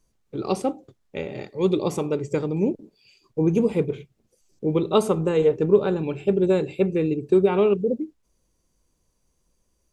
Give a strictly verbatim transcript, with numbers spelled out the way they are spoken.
القصب. آه، عود القصب ده بيستخدموه، وبيجيبوا حبر، وبالقصب ده يعتبروه قلم، والحبر ده الحبر اللي بيكتبوا بيه على ورق البردي.